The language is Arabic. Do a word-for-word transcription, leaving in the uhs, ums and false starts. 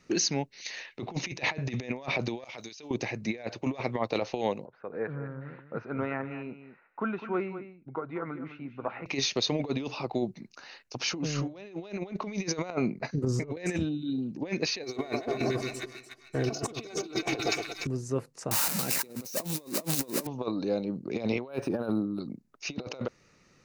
باسمه بيكون في تحدي بين واحد وواحد ويسوي تحديات وكل واحد معه تلفون وابصر ايش إيش. مم. بس انه يعني كل شوي بقعدوا يعملوا شيء بضحكش، بس هم بيقعدوا يضحكوا ب- طب شو شو مم. وين وين وين كوميديا زمان؟ وين بالظبط ال... وين اشياء زمان؟ ما بنزل يعني تحس كل شيء نازل لتحت. بالظبط صح معك. بس افضل افضل افضل يعني يعني هوايتي انا ال- كثير اتابع